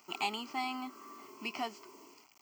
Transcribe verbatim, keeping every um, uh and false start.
anything, because